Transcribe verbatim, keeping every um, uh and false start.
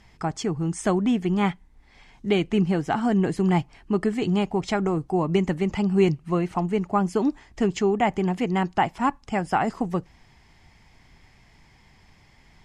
có chiều hướng xấu đi với Nga. Để tìm hiểu rõ hơn nội dung này, mời quý vị nghe cuộc trao đổi của biên tập viên Thanh Huyền với phóng viên Quang Dũng, thường trú Đài Tiếng nói Việt Nam tại Pháp theo dõi khu vực.